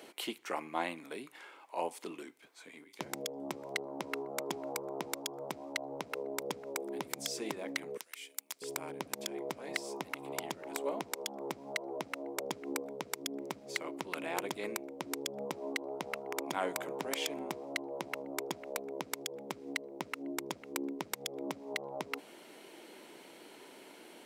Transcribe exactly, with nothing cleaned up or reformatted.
kick drum mainly of the loop. So here we go. And you can see that compression starting to take place, and you can hear it as well. So I'll pull it out again. No compression.